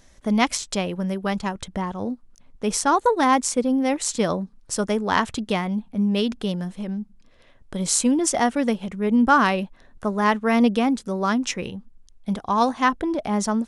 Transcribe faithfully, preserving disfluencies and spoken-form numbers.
The next day, when they went out to battle, they saw the lad sitting there still, so they laughed again and made game of him. But as soon as ever they had ridden by, the lad ran again to the lime tree, and all happened as on the